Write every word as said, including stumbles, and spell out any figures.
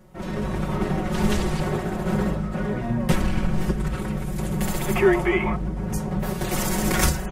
Securing B.